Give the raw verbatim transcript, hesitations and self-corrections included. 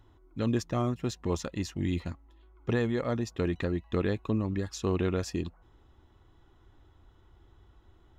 donde estaban su esposa y su hija, previo a la histórica victoria de Colombia sobre Brasil.